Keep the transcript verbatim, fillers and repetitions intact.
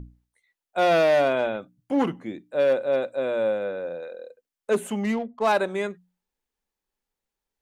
Uh, porque uh, uh, uh, assumiu claramente